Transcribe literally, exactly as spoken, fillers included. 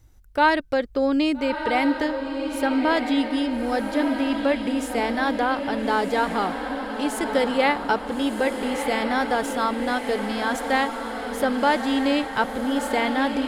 घर परतोने दे परैंत्त संभाजी गी मुअज्जम दी बड्डी सैना दा अंदाजा हा, इस करियै अपनी बड्डी सैना दा सामना करने आस्तै संभाजी ने अपनी सैना दी